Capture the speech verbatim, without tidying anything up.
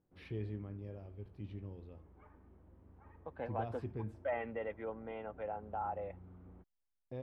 scesi in maniera vertiginosa. Ok, Ti quanto si può spendere più o meno per andare? Eh,